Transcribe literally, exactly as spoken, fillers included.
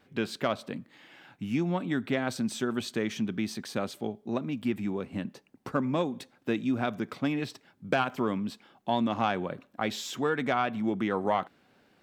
Disgusting. You want your gas and service station to be successful? Let me give you a hint. Promote that you have the cleanest bathrooms on the highway. I swear to God, you will be a rock.